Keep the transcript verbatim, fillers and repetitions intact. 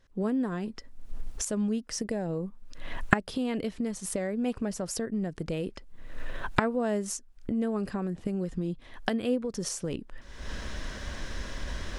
One night, some weeks ago, I can, if necessary, make myself certain of the date, I was, no uncommon thing with me, unable to sleep.